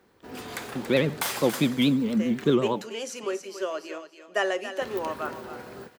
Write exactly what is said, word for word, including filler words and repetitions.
ventunesimo episodio, dalla vita nuova.